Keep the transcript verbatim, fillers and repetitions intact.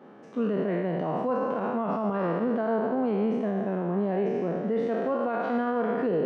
Pot, acum s-au mai văzut, dar cum există în România riscul? Deci se pot vaccina oricând.